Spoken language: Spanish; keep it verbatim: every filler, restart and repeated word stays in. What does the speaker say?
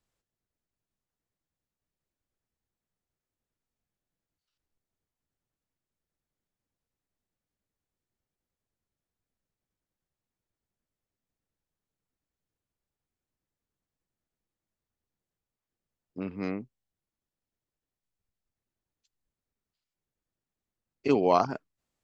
Ujú. Igual.